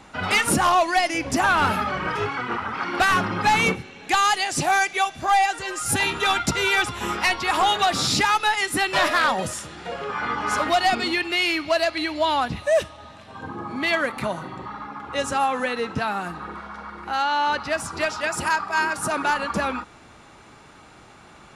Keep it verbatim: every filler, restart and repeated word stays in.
It's already done. By faith, God has heard your prayers and seen your tears, and Jehovah Shammah is in the house. So whatever you need, whatever you want, miracle is already done. Uh, just, just, just high five somebody and tell them,